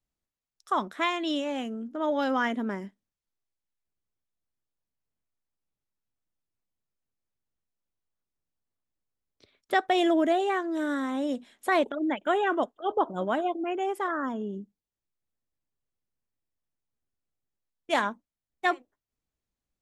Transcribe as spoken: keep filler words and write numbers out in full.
ของแค่นี้เองจะมาโวยวายทำไมจะไปรู้ได้ยังไงใส่ตรงไหนก็ยังบอกก็บอกแล้วว่ายังไม่ได้ใส่เดี๋ยวจะ